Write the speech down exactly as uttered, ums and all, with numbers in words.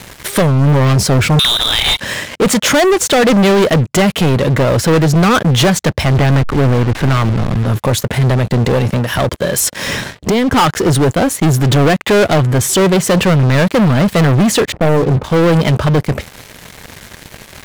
phone or on social media. It's a trend that started nearly a decade ago, so it is not just a pandemic-related phenomenon. Of course, the pandemic didn't do anything to help this. Dan Cox is with us. He's the director of the Survey Center on American Life and a research fellow in polling and public opinion.